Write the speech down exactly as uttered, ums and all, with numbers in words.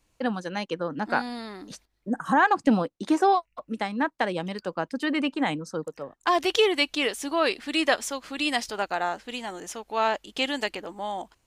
るもんじゃないけど、なんうかん。ひ払わなくてもいけそうみたいになったらやめるとか、途中でできないの？そういうことは。あ、できるできる。すごいフリーだ、そう、フリーな人だから、フリーなのでそこはいけるんだけども、